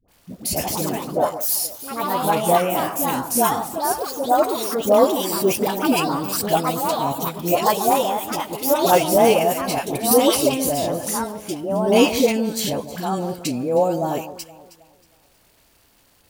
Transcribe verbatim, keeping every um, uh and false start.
Sexual robots. My day out and down. Roads with the kings coming to the Isaiah chapter sixty says, nations shall come to your light.